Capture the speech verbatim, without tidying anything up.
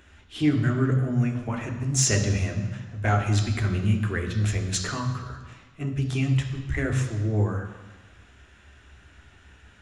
He remembered only what had been said to him about his becoming a great and famous conqueror, and began to prepare for war.